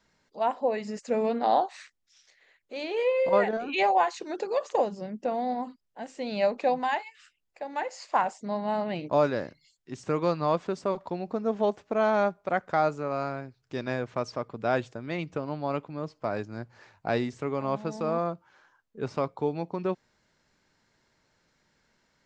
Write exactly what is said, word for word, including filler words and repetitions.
o arroz estrogonofe e, Olha, e eu acho muito gostoso. Então, assim, é o que eu mais, que eu mais faço normalmente. olha, estrogonofe eu só como quando eu volto pra, pra casa lá, porque, né, eu faço faculdade também, então eu não moro com meus pais, né? Aí estrogonofe eu Ah, só, eu só como quando eu